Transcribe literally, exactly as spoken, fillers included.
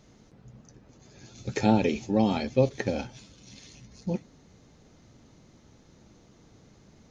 Bacardi, rye, vodka. What?